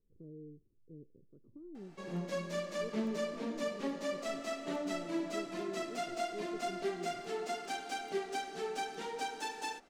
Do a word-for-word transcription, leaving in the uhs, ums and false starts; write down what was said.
plays for clients.